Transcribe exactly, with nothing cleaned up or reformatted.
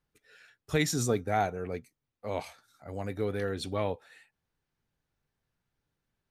places like that are like, oh, I want to go there as well.